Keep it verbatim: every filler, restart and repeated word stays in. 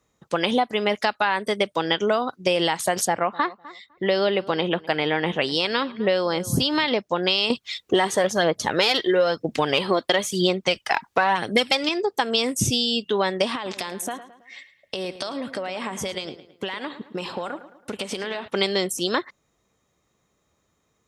Pones la primera capa antes de ponerlo de la salsa roja, luego le pones los canelones rellenos, luego encima le pones la salsa bechamel, luego pones otra siguiente capa, dependiendo también si tu bandeja alcanza eh, todos los que vayas a hacer en planos, mejor, porque si no le vas poniendo encima.